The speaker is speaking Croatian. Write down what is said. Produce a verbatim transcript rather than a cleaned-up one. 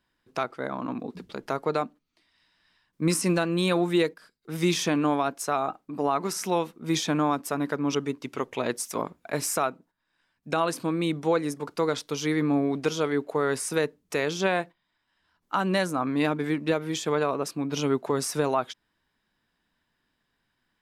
takve ono multiple. Tako da mislim da nije uvijek više novaca blagoslov, više novaca nekad može biti prokletstvo. E sad, da li smo mi bolji zbog toga što živimo u državi u kojoj je sve teže? A ne znam, ja bi, ja bi više voljela da smo u državi u kojoj je sve lakše.